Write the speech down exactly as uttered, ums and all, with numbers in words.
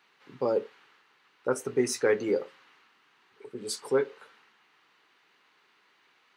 but that's the basic idea. If we just click,